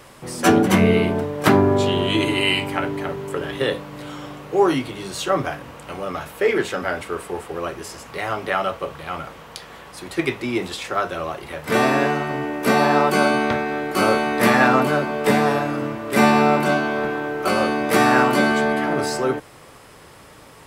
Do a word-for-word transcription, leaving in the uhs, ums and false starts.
seven A, G, kind of, kind of for that hit. Or you could use a strum pattern. And one of my favorite strum patterns for a four four like this is down, down, up, up, down, up. So we took a D and just tried that a lot. You'd have down, down, up, up, down, up, down, down, up, up, down, up, which would be kind of a slow.